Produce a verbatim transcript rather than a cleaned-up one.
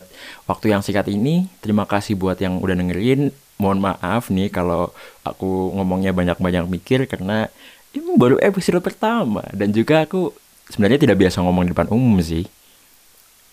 waktu yang singkat ini. Terima kasih buat yang udah dengerin. Mohon maaf nih kalau aku ngomongnya banyak-banyak mikir karena ini baru episode pertama. Dan juga aku sebenarnya tidak biasa ngomong di depan umum sih.